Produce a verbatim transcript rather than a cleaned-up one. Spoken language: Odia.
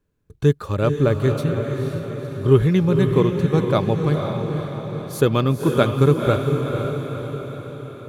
ମତେ ଖରାପ ଲାଗେ ଯେ ଗୃହିଣୀମାନେ କରୁଥିବା କାମ ପାଇଁ ସେମାନଙ୍କୁ ତାଙ୍କର ପ୍ରା...